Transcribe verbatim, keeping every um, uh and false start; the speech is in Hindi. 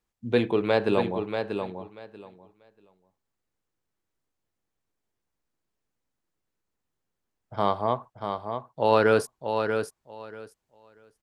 बिल्कुल मैं दिलाऊंगा। बिल्कुल मैं दिलाऊंगा मैं दिलाऊंगा मैं दिलाऊंगा। हाँ हाँ। हाँ हाँ। और और और और